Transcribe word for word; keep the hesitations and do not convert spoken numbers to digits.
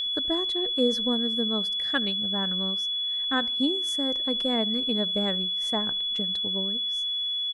The badger is one of the most cunning of animals, and he said again in a very sad, gentle voice,